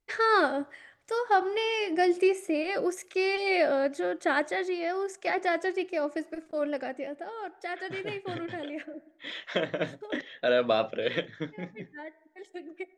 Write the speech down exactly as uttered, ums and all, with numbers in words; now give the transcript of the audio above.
हाँ, तो हमने गलती से उसके अ, जो चाचा जी हैं उसके चाचा जी के ऑफ़िस पे फ़ोन लगा दिया था और चाचा जी ने ही फ़ोन उठा लिया। तो अरे बाप रे! हमें डाँट पड़ने लग गई।